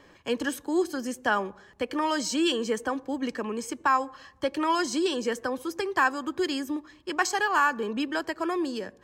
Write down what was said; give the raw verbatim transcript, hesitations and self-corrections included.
Entre os cursos estão Tecnologia em Gestão Pública Municipal, Tecnologia em Gestão Sustentável do Turismo e Bacharelado em Biblioteconomia.